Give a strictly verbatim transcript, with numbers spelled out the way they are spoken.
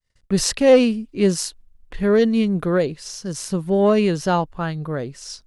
Biscay is Pyrenean grace, as Savoy is Alpine grace.